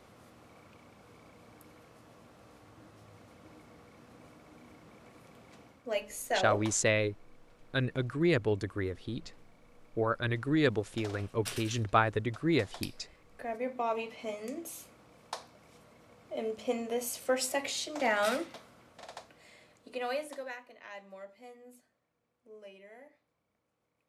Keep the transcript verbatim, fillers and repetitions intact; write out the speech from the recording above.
Like so. Shall we say, an agreeable degree of heat, or an agreeable feeling occasioned by the degree of heat. Grab your bobby pins and pin this first section down. You can always go back and add more pins later.